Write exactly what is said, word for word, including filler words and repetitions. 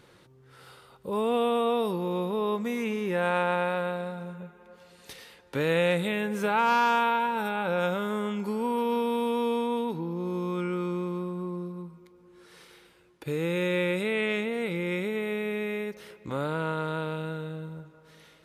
Oh, mia pensa guru pe